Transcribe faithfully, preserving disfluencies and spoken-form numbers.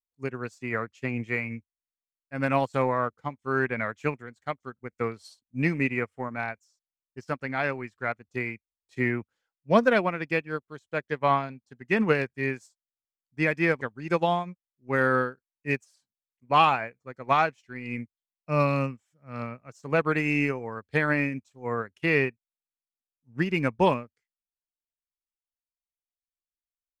literacy are changing, and then also our comfort and our children's comfort with those new media formats is something I always gravitate to. One that I wanted to get your perspective on to begin with is the idea of a read along where it's live, like a live stream of uh, a celebrity or a parent or a kid reading a book.